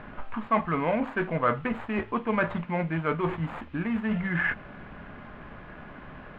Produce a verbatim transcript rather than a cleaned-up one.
Tout simplement, c'est qu'on va baisser automatiquement déjà d'office les aigus